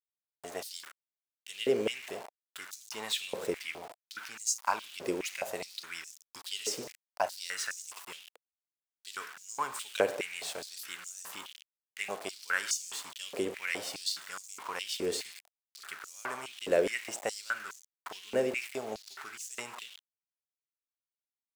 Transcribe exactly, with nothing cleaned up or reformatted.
Es decir, tener en mente que tú tienes un objetivo, tú tienes algo que te gusta hacer en tu vida y quieres ir hacia esa dirección. Pero no enfocarte en eso, es decir, no decir, tengo que ir por ahí sí o sí, tengo que ir por ahí sí o sí, tengo que ir por ahí sí o sí. Porque probablemente la vida te está llevando por una dirección un poco diferente